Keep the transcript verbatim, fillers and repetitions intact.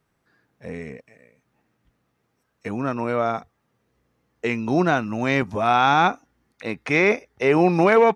eh, en una nueva, en una nueva, eh, ¿qué? En un nuevo